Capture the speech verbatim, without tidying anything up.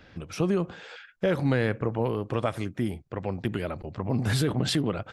επεισόδιο. Έχουμε προπο... πρωταθλητή, προπονητή πήγα να πω, προπονητές έχουμε σίγουρα